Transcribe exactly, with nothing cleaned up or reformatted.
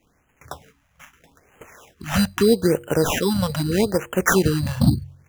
В ютубе Расул Магомедов Катерина.